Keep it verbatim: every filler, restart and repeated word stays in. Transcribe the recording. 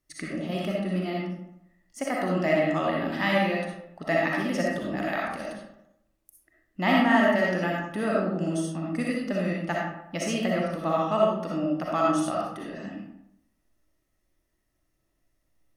kyvyn heikentyminen sekä tunteiden hallinnan häiriöt, kuten äkilliset tunnereaktiot. Näin määriteltynä työuupumus on kyvyttömyyttä ja siitä johtuvaa haluttomuutta panostaa työhön.